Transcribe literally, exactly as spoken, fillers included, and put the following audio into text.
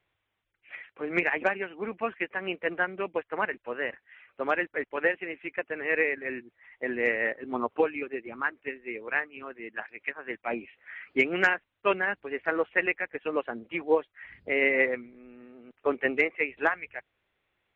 Pues mira, hay varios grupos que están intentando pues tomar el poder. Tomar el, el poder significa tener el, el, el, el monopolio de diamantes, de uranio, de las riquezas del país. Y en unas zonas pues están los Seleka, que son los antiguos eh, con tendencia islámica,